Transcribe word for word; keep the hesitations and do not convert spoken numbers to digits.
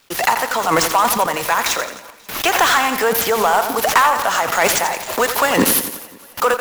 with ethical and responsible manufacturing. Get the high-end goods you'll love without the high price tag with Quince. Go to